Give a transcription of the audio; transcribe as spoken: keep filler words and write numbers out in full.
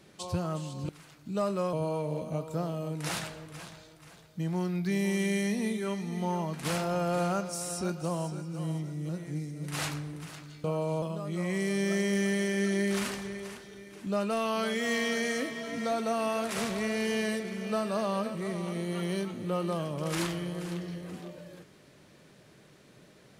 لالو أقل میموندی و مادر صدام میدی لالایی لالایی لالایی لالایی لالایی